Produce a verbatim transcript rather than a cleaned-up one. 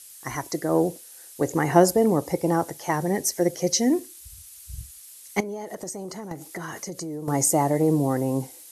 I have to go with my husband. We're picking out the cabinets for the kitchen. And yet at the same time, I've got to do my Saturday morning